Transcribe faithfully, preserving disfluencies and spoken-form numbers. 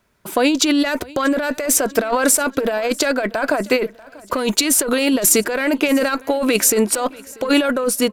फई जिल्ल्यांत पंदरा ते सतरा वर्सां पिरायेच्या गटा खातीर खंयचीं सगळीं लसीकरण केंद्रां कोव्हॅक्सिनचो पयलो डोस दितात?